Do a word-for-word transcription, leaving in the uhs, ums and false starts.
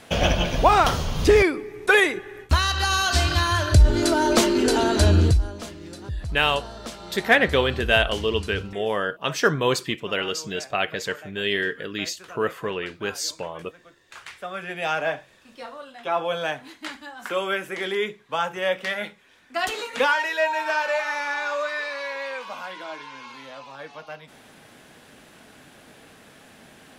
One, two, three. Now, to kind of go into that a little bit more, I'm sure most people that are listening to this podcast are familiar, at least peripherally, with Spawn. समझ नहीं आ रहा है क्या बोलना है क्या बोलना है so basically बात ये है कि गाड़ी लेने गाड़ी लेने जा रहे हैं ओए भाई गाड़ी मिल रही है भाई पता नहीं